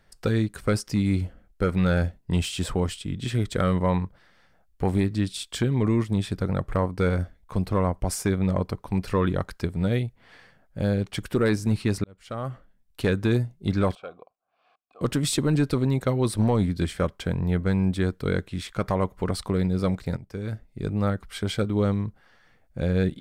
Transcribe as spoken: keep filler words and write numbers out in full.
W tej kwestii pewne nieścisłości. Dzisiaj chciałem Wam powiedzieć, czym różni się tak naprawdę kontrola pasywna od kontroli aktywnej, czy któraś z nich jest lepsza, kiedy i dlaczego. Oczywiście będzie to wynikało z moich doświadczeń, nie będzie to jakiś katalog po raz kolejny zamknięty, jednak przeszedłem